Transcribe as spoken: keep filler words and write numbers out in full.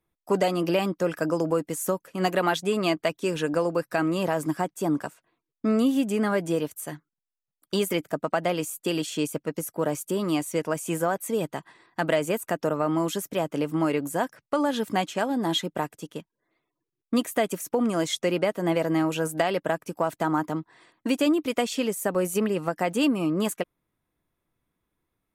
Куда ни глянь, только голубой песок и нагромождение таких же голубых камней разных оттенков. Ни единого деревца. Изредка попадались стелящиеся по песку растения светло-сизого цвета, образец которого мы уже спрятали в мой рюкзак, положив начало нашей практике. Не кстати вспомнилось, что ребята, наверное, уже сдали практику автоматом, ведь они притащили с собой с земли в академию несколько